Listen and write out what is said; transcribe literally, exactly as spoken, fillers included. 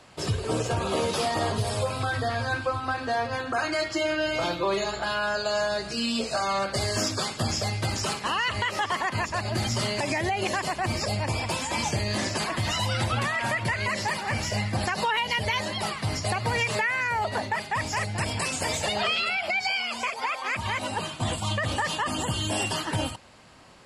Pemandangan-pemandangan banyak cewek goyang ala G R S. Galing. Sapuhin na din. Sapuhin daw.